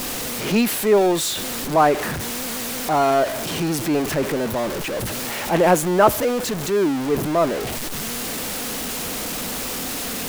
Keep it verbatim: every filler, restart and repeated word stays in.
he feels like uh, he's being taken advantage of. And it has nothing to do with money.